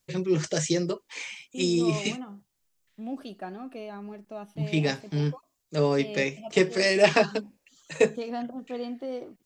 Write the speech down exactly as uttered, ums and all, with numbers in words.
ejemplo, lo está haciendo. Sí, y... o, bueno, Mújica, ¿no? Que ha muerto hace, Mújica. hace poco. Mm. Oh, eh, qué pena. Qué gran referente